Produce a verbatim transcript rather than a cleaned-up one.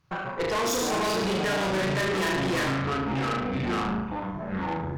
Eta oso zabaldu nintzen horretan jatian.